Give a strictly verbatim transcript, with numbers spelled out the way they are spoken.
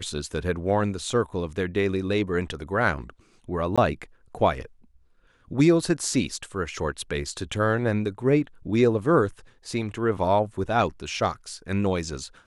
horses that had worn the circle of their daily labor into the ground were alike quiet. Wheels had ceased for a short space to turn, and the great wheel of earth seemed to revolve without the shocks and noises